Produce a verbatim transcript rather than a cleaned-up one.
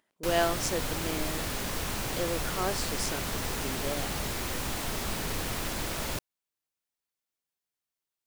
Well, said the man, it'll cost you something to do that.